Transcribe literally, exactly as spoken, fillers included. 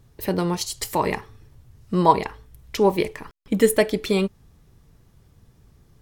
Świadomość Twoja, moja, człowieka. I to jest takie piękne.